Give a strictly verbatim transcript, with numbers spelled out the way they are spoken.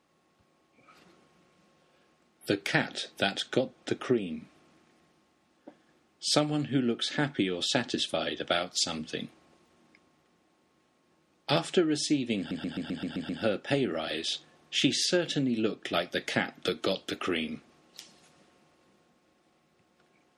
The cat that got the cream. Someone who looks happy or satisfied about something. After receiving her pay rise, she certainly looked like the cat that got the cream.